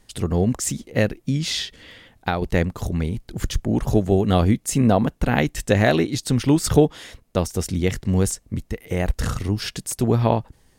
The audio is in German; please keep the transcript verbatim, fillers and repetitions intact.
Astronom gewesen. Er ist auch dem Komet auf die Spur gekommen, der nach heute seinen Namen trägt. Der Halley ist zum Schluss gekommen, dass das Licht muss mit der Erdkruste zu tun haben.